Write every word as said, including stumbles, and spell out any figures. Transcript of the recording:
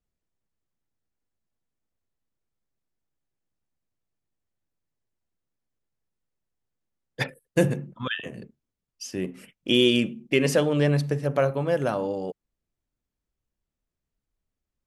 Hombre, sí. ¿Y tienes algún día en especial para comerla o...?